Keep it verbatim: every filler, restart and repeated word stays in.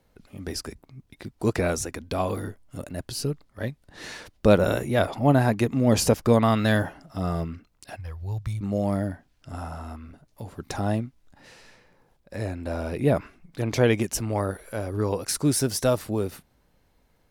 basically you could look at it as like a dollar an episode, right? But uh, yeah, I want to get more stuff going on there, um, and there will be more um, over time. And uh, yeah, gonna try to get some more uh, real exclusive stuff with